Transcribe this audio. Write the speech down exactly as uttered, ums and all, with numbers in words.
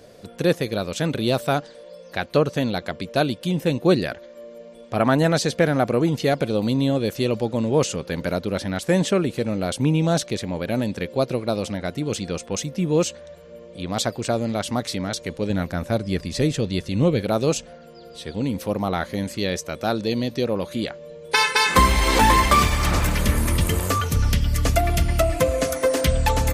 trece grados en Riaza, catorce en la capital y quince en Cuéllar. Para mañana se espera en la provincia predominio de cielo poco nuboso, temperaturas en ascenso, ligero en las mínimas, que se moverán entre cuatro grados negativos y dos positivos, y más acusado en las máximas, que pueden alcanzar dieciséis o diecinueve grados, según informa la Agencia Estatal de Meteorología.